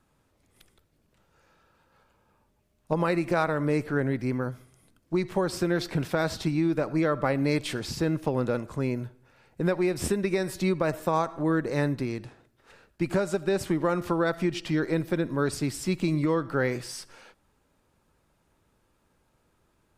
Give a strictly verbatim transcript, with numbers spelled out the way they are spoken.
Almighty God, our Maker and Redeemer, we poor sinners confess to you that we are by nature sinful and unclean, and that we have sinned against you by thought, word, and deed. Because of this, we run for refuge to your infinite mercy, seeking your grace.